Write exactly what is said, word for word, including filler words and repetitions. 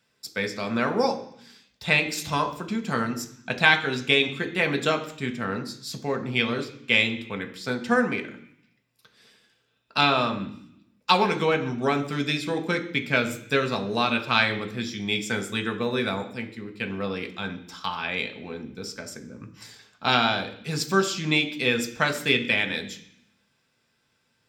based on their role. Tanks taunt for two turns, attackers gain crit damage up for two turns, support and healers gain twenty percent turn meter. Um, I want to go ahead and run through these real quick because there's a lot of tie-in with his unique sense leader ability that I don't think you can really untie when discussing them. Uh, his first unique is Press the Advantage.